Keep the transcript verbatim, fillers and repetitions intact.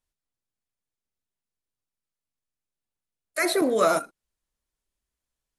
但是我